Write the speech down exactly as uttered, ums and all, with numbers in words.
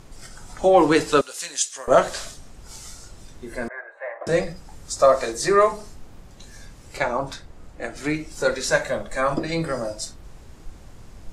whole width of the finished product. You can do the same thing. Start at zero, count every thirty seconds, count the increments.